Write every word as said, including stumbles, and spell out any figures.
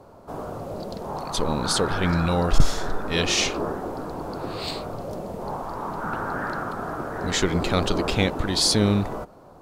So I'm going to start heading north-ish. We should encounter the camp pretty soon.